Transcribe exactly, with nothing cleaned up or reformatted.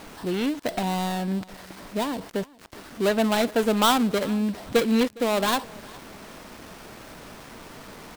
leave, and yeah, just living life as a mom, getting getting used to all that.